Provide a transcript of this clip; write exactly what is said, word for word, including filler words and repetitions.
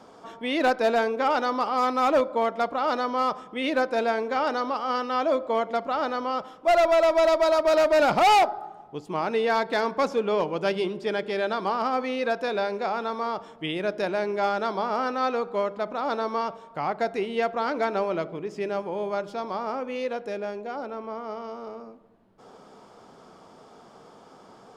వీర తెలంగాణ మా నాలుగు కోట్ల ప్రాణమా వీర తెలంగాణ మా నాలుగు కోట్ల ప్రాణమా బల బల బల బల బల బల హో ఉస్మానియా క్యాంపసులో ఉదయించిన కిరణమా వీర తెలంగాణమా వీర తెలంగాణమా నాలుగు కోట్ల ప్రాణమా కాకతీయ ప్రాంగణముల కురిసిన ఓ వర్షమా వీర తెలంగాణమా